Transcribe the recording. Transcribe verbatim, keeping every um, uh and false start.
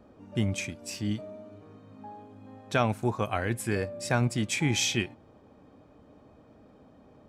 并娶妻。丈夫和儿子相继去世。